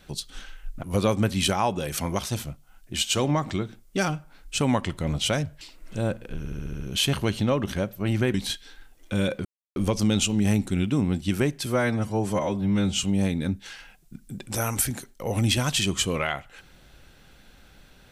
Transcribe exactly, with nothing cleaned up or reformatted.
Nou, wat dat met die zaal deed, van wacht even, is het zo makkelijk? Ja, zo makkelijk kan het zijn. Uh, uh, zeg wat je nodig hebt, want je weet niet uh, wat de mensen om je heen kunnen doen. Want je weet te weinig over al die mensen om je heen. En daarom vind ik organisaties ook zo raar.